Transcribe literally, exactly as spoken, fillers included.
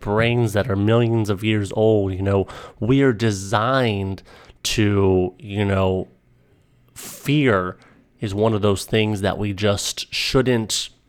brains that are millions of years old. You know, we are designed to, you know, fear is one of those things that we just shouldn't